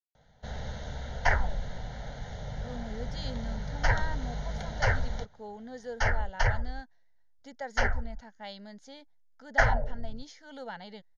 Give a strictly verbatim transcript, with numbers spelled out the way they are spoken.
जुदि नोंथाङा न'खर सामलायगिरिफोरखौ नोजोर होआलाबानो डिटारजेन्टफोरनि थाखाय मोनसे गोदान फान्नायनि सोलो बानायदों,